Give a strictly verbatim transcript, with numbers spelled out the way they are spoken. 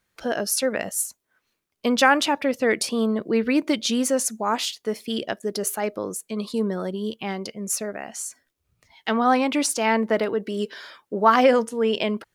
of service. In John chapter thirteen, we read that Jesus washed the feet of the disciples in humility and in service. And while I understand that it would be wildly impressive